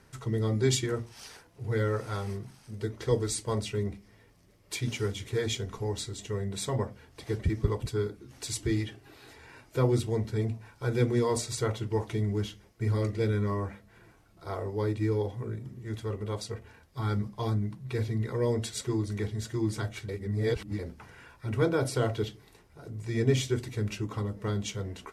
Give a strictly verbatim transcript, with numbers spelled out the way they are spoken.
coming on this year, where um, the club is sponsoring teacher education courses during the summer to get people up to, to speed. That was one thing. And then we also started working with Micheál Glennon, our, our Y D O, or Youth Development Officer, um, on getting around to schools and getting schools actually in. And when that started, the initiative that came through Connacht Branch and